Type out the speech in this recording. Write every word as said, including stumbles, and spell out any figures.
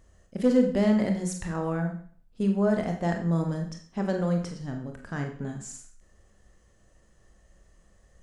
If it had been in his power, he would at that moment have anointed him with kindness.